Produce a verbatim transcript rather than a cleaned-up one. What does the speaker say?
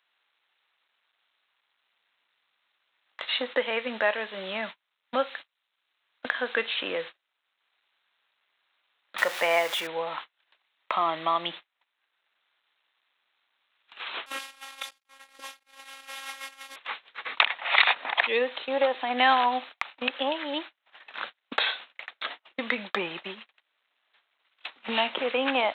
She's behaving better than you. Look. Look how good she is. Look how bad you are, pawn mommy. You're the cutest, I know. Hey. You big baby. I'm not kidding it.